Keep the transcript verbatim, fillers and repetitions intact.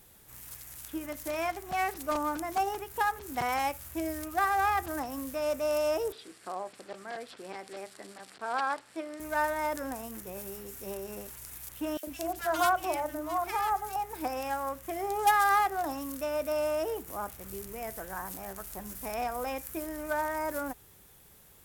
To the seven years gone, the lady comes back to rattling day. She called for the myrrh she had left in the pot to rattling day. She ain't seen for hog heaven, won't have in hell to rattling day. What to do with her I never can tell it to rattling.